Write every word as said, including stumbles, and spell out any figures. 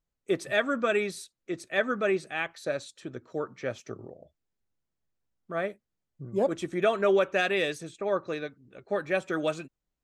it's everybody's it's everybody's access to the court jester rule, right? Yep. Which, if you don't know what that is, historically, the, the court jester wasn't